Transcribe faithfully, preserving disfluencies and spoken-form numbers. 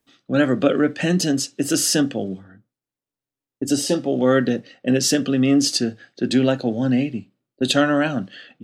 whatever. But repentance, it's a simple word. It's a simple word, and it simply means to, to do like a one eighty, to turn around.